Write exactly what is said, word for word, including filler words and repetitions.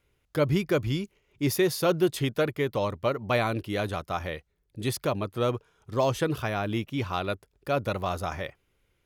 کبھی کبھی اسے سدھ چھیتر کے طور پر بیان کیا جاتا ہے جس کا مطلب روشن خیالی کی حالت کا دروازہ ہے۔